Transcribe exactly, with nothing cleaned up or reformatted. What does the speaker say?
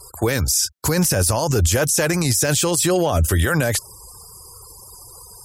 Quince. Quince has all the jet-setting essentials you'll want for your next